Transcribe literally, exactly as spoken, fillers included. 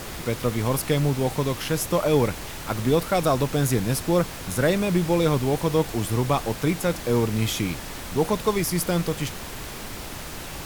Petrovi Horskému dôchodok šesťsto eur. Ak by odchádzal do penzie neskôr, zrejme by bol jeho dôchodok už zhruba o tridsať eur nižší. Dôchodkový systém totiž